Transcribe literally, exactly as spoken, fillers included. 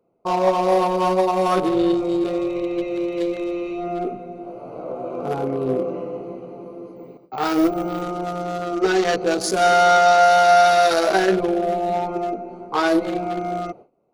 آمين. عما يتساءلون عن